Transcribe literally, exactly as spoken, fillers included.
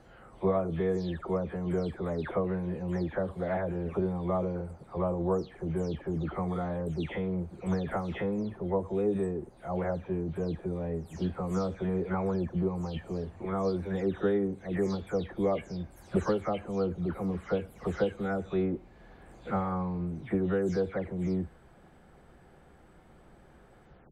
where I was there and just go out there and be able to like cover and, and make tackles. Like, I had to put in a lot of a lot of work to be able to become what I became. When the time came to walk away, that I would have to be able to like do something else, and, it, and I wanted to be on my choice. When I was in the eighth grade, I gave myself two options. The first option was to become a professional athlete, um, be the very best I can be.